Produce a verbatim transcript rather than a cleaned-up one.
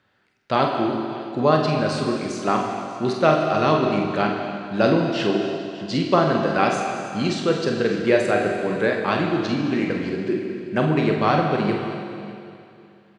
தாக்கூர், குவாஜி நஸ்ருல் இஸ்லாம், Ustad Alauddin Khan, Lalon show, Jibanananda Das, Ishwar சந்திர வித்யாசாகர் போன்ற அறிவு ஜீவிகளிடம் இருந்து நம்முடைய பாரம்பரியம்